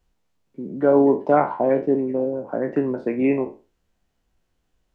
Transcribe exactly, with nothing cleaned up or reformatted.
الجو بتاع حياة ال- حياة المساجين